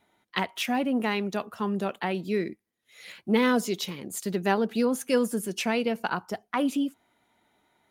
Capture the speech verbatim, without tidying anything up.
at trading game dot com dot a u. Now's your chance to develop your skills as a trader for up to eighty